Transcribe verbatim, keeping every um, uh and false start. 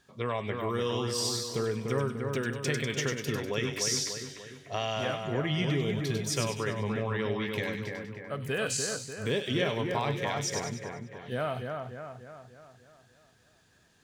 They're on the they're grills. On the grills. They're, they're, they're, they're, they're taking a trip to the lakes. Uh, yeah, what are you doing to celebrate Memorial Weekend? Of this? this? this? Yeah, we're podcasting. Yeah, yeah, yeah, yeah.